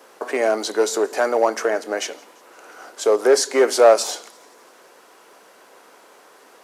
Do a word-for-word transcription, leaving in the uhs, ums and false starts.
R P Ms, it goes through a ten to one transmission. So this gives us